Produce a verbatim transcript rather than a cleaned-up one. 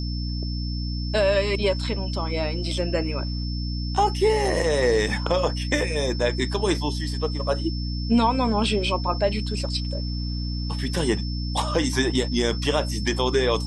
Euh, il y a très longtemps, il y a une dizaine d'années, ouais. Ok, ok. D'accord. Comment ils ont su? C'est toi qui leur as dit? Non, non, non, je- j'en parle pas du tout sur TikTok. Oh putain, il y a, des- il y a, il y a un pirate, il se détendait entre